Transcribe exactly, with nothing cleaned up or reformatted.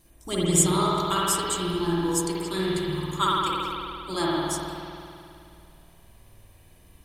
When dissolved oxygen levels decline to hypoxic levels,